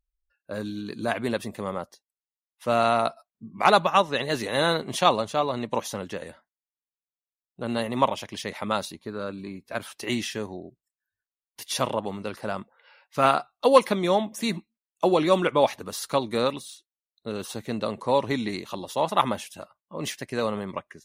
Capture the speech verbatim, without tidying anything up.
اللاعبين لابسين كمامات. فعلى بعض يعني ازين يعني انا ان شاء الله ان شاء الله اني بروح السنه الجايه، لانه يعني مره شكل شيء حماسي كذا اللي تعرف تعيشه وتتشربه من ذا الكلام. فاول كم يوم في اول يوم لعبه واحده بس، كول جيرلز سكند انكور هي اللي خلصوها صراحه ما شفتها او شفتها كذا وانا ما مركز.